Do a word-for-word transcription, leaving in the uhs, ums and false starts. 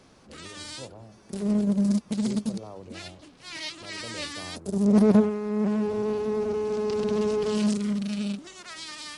เขาบอกว่าชีวิตคนเราเนี่ยมันก็เหมือนกัน